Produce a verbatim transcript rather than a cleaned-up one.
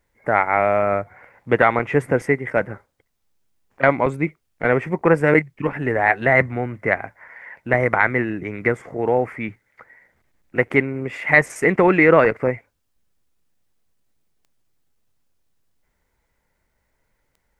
بتاع بتاع مانشستر سيتي خدها. فاهم قصدي؟ انا بشوف الكرة الذهبية دي تروح للاعب ممتع، لاعب عامل انجاز خرافي. لكن مش حاسس، انت قول لي ايه رأيك طيب.